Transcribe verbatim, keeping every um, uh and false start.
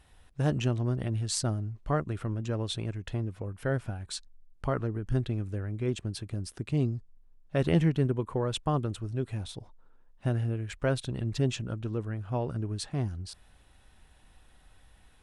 That gentleman and his son, partly from a jealousy entertained of Lord Fairfax, partly repenting of their engagements against the king, had entered into a correspondence with Newcastle, and had expressed an intention of delivering Hull into his hands.